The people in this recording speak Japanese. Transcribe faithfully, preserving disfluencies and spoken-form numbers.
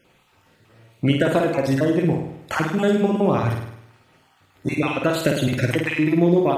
満たされた時代でも足りないものはある。今私たちに欠けているものは